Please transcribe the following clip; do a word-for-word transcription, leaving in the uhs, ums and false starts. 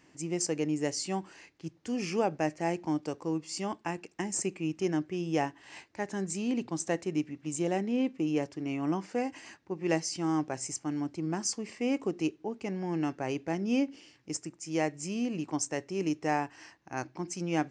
diverses organisations qui toujours bataille contre corruption et insécurité dans le pays. Qu'attendit, il constaté depuis plusieurs années, le pays a tourné en l'enfer, population pas suspend monter masse fait côté aucun monde n'a pas épargné. Et Stricti a dit, il constaté l'État a continué à